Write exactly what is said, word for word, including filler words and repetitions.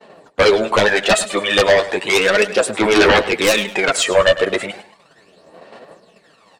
Poi comunque avete già sentito mille volte che avrete già sentito mille volte che è l'integrazione per definizione